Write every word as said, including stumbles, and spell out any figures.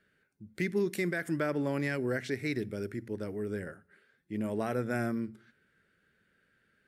People who came back from Babylonia were actually hated by the people that were there. You know, a lot of them